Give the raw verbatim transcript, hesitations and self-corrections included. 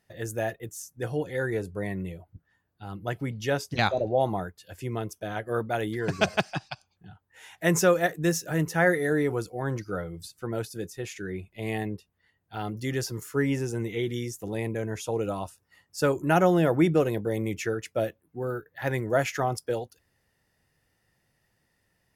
is that it's the whole area is brand new. Um, like we just yeah. got a Walmart a few months back or about a year ago. yeah. And so uh, this entire area was orange groves for most of its history. And um, due to some freezes in the eighties, the landowner sold it off. So not only are we building a brand new church, but we're having restaurants built.